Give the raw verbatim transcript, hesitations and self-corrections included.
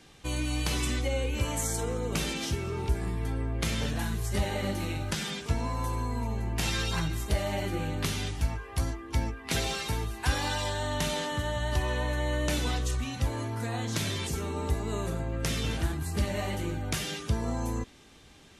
Today is so unsure, but I'm steady. Ooh, I'm steady. I watch people crash and soar, but I'm steady. Ooh.